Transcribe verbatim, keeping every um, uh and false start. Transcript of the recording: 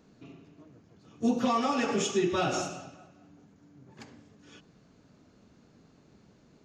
او کانال پشت پست